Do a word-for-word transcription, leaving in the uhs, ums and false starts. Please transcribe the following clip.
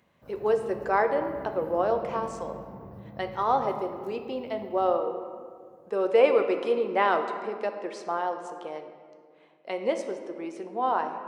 It was the garden of a royal castle, and all had been weeping and woe, though they were beginning now to pick up their smiles again. And this was the reason why.